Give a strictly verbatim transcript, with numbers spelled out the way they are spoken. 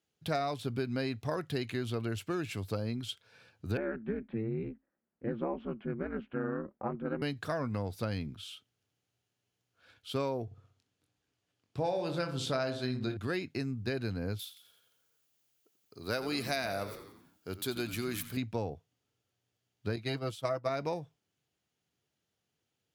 Gentiles have been made partakers of their spiritual things, their duty is also to minister unto them in carnal things. So, Paul is emphasizing the great indebtedness that we have to the Jewish people. They gave us our Bible.